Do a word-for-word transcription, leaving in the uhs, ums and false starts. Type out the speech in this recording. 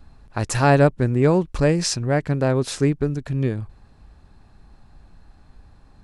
I tied up in the old place and reckoned I would sleep in the canoe.